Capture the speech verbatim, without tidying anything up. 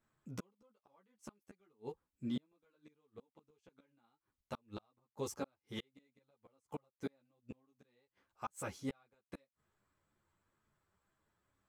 ದೊಡ್ಡ ದೊಡ್ಡ ಆಡಿಟ್ ಸಂಸ್ಥೆಗಳು ನಿಯಮಗಳಲ್ಲಿರೋ ಲೋಪದೋಷಗಳನ್ನ ತಮ್ಮ ಲಾಭಕ್ಕೋಸ್ಕರ ಹೇಗೆ ಹೇಗೆಲ್ಲ ಬಳಸ್ಕೊಳತ್ವೆ ಅನ್ನೋದು ನೋಡಿದ್ರೆ ಅಸಹ್ಯ ಆಗತ್ತೆ.